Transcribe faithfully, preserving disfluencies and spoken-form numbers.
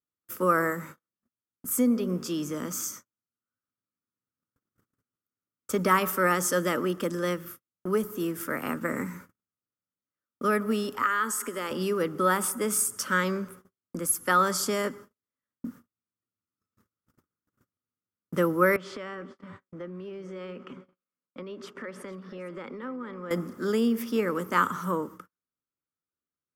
for sending Jesus to die for us so that we could live with you forever. Lord, we ask that you would bless this time, this fellowship, the worship, the music, and each person here, that no one would leave here without hope.